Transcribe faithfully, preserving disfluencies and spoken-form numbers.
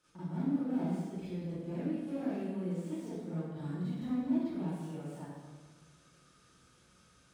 Among the rest appeared the very fairy who had assisted Rodan to torment Graciosa.